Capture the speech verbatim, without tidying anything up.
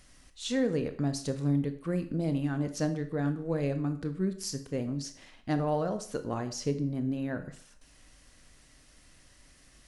Surely it must have learned a great many on its underground way among the roots of things and all else that lies hidden in the earth.